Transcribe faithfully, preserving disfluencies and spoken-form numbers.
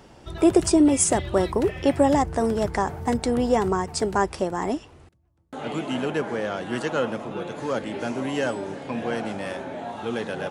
တေးတချင်းမိတ်ဆက်ပွဲကိုဧပြီလသုံးရက်ကပန်တူရိယာမှာကျင်းပခဲ့ပါတယ်အခုဒီလုပ်တဲ့ပွဲကရွေချက်ကတော့နှစ်ခုပေါ့တစ်ခုကဒီပန်တူရိယာကိုဖွင့်ပွဲအနေနဲ့လုပ်လိုက်တာလဲ